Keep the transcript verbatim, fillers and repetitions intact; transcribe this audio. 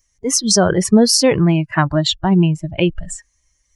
This result is most certainly accomplished by means of Apis.